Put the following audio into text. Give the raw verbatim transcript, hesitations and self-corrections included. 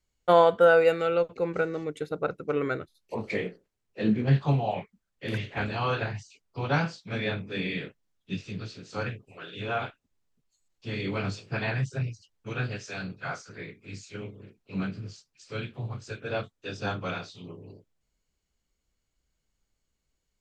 No, todavía no lo comprendo mucho esa parte, por lo menos. Ok. El B I M es como el escaneo de las estructuras mediante distintos sensores como el LIDAR, que, bueno, se escanean esas estructuras, ya sean casas, edificios, monumentos históricos, etcétera, ya sean para su